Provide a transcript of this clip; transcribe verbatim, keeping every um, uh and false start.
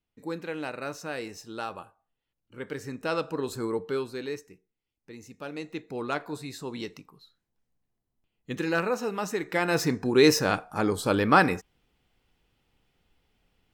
encuentra en la raza eslava, representada por los europeos del este, principalmente polacos y soviéticos. Entre las razas más cercanas en pureza a los alemanes